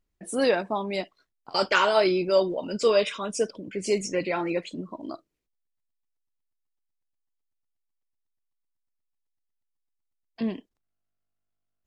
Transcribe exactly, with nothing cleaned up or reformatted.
资源方面，呃，达到一个我们作为长期的统治阶级的这样的一个平衡呢？嗯。